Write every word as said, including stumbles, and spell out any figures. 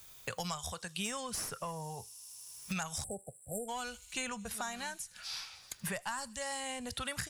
או מערכות הגיוס, או מערכות הפיירול, כאילו בפייננס, ועד נתונים